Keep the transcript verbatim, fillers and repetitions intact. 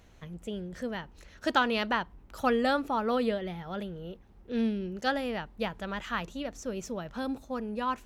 จริงคือแบบคือตอนนี้แบบคนเริ่ม follow เยอะแล้วอะไรอย่างงี้อืมก็เลยแบบอยากจะมาถ่ายที่แบบสวยๆเพิ่มคนยอด